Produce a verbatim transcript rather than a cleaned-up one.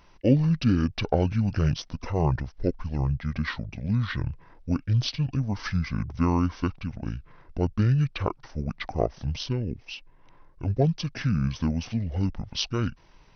All who dared to argue against the current of popular and judicial delusion were instantly refuted very effectively by being attacked for witchcraft themselves, and once accused there was little hope of escape.